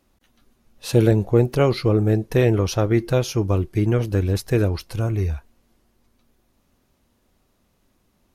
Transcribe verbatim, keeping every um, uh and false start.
Se le encuentra usualmente en los hábitats subalpinos del este de Australia.